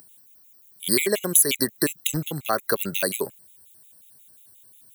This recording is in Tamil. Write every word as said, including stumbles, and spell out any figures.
ஏளனம் செய்திட்டு இன்பம் பார்க்க வந்தாயோ?